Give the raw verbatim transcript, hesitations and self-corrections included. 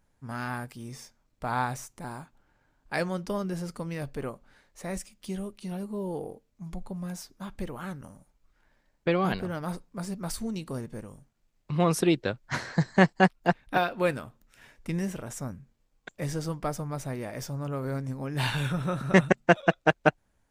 maquis, pasta. Hay un montón de esas comidas, pero ¿sabes qué? Quiero, quiero algo un poco más, más peruano. Más Peruano. peruano, más, más, más único del Perú. Monstruito. Ah, bueno, tienes razón. Eso es un paso más allá. Eso no lo veo en ningún lado.